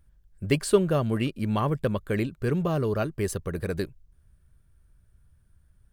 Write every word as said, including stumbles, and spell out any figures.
திஃசொங்கா மொழி இம்மாவட்ட மக்களில் பெரும்பாலோரால் பேசப்படுகிறது.